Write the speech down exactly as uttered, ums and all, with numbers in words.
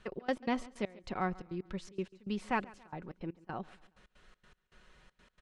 It was necessary to Arthur, you perceive, to be satisfied with himself.